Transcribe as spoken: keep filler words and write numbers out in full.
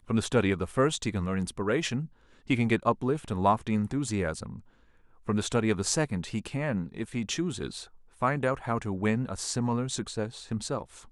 From the study of the first, he can learn inspiration. He can get uplift and lofty enthusiasm. From the study of the second, he can, if he chooses, find out how to win a similar success himself.